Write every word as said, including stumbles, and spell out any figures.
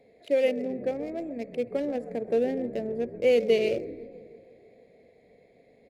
Chore, nunca me imaginé que con las cartas de Nintendo se- eh, de